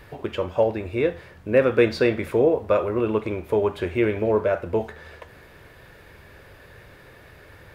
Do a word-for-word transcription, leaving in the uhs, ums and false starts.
which I'm holding here. Never been seen before, but we're really looking forward to hearing more about the book